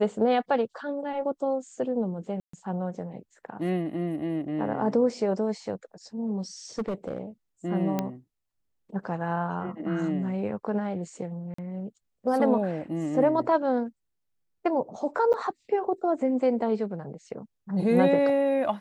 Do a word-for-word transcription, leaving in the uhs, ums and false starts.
ですね。やっぱり考え事をするのも全部左脳じゃないですか。うんうんうんうん、だから、あ、どうしようどうしようとか、そういうのもすべて左脳、うん、だから、うんうん、あんまり良くないですよね。まあでも、うんうん、それも多分、でも他の発表事は全然大丈夫なんですよ。なぜか。あ、